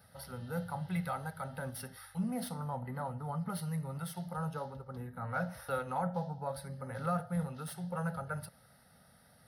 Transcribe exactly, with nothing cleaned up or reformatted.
இருந்து கம்ப்ளீட்டான கண்டென்ட்ஸ். உண்மையை சொல்லணும் அப்படின்னா வந்து ஒன் பிளஸ் வந்து இங்கே வந்து சூப்பரான ஜாப் வந்து பண்ணியிருக்காங்க. நாட் பாப்பப் பாக்ஸ் வின் பண்ண எல்லாருக்குமே வந்து சூப்பரான கண்டென்ட்ஸ்